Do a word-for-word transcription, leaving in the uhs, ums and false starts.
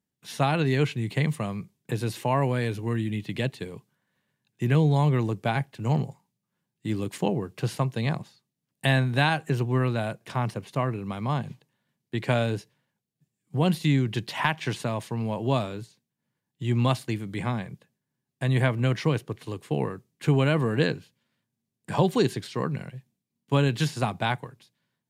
side of the ocean you came from is as far away as where you need to get to. You no longer look back to normal. You look forward to something else. And that is where that concept started in my mind. Because once you detach yourself from what was, you must leave it behind. And you have no choice but to look forward to whatever it is. Hopefully it's extraordinary, but it just is not backwards.